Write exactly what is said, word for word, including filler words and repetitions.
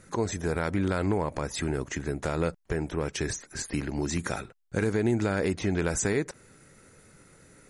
considerabil la noua pasiune occidentală pentru acest stil muzical. Revenind la Etienne de la Saette,